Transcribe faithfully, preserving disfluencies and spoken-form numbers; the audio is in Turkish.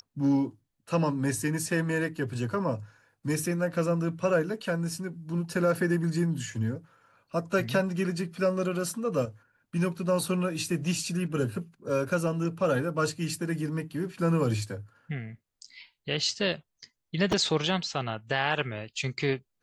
Bu tamam, mesleğini sevmeyerek yapacak ama mesleğinden kazandığı parayla kendisini bunu telafi edebileceğini düşünüyor. Hı Hatta hı. kendi gelecek planları arasında da bir noktadan sonra işte dişçiliği bırakıp e, kazandığı parayla başka işlere girmek gibi planı var işte. Hı. Ya işte yine de soracağım sana değer mi? Çünkü